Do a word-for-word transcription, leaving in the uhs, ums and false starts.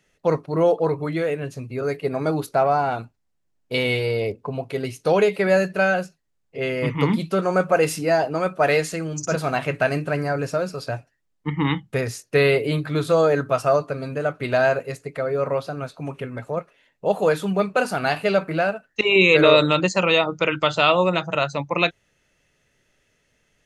por puro orgullo en el sentido de que no me gustaba eh, como que la historia que había detrás. eh, Ujú, Toquito no me parecía, no me parece un personaje tan entrañable, ¿sabes? O sea, ujú. este, incluso el pasado también de la Pilar, este cabello rosa, no es como que el mejor. Ojo, es un buen personaje la Pilar, Sí, lo, lo pero han desarrollado, pero el pasado, la razón por la